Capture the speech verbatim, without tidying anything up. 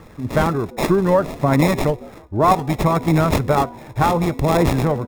founder of True North Financial. Rob will be talking to us about how he applies his over